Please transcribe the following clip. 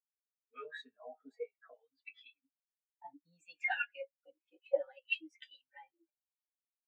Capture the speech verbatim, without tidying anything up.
Wilson also said Collins became an easy target when future elections came round.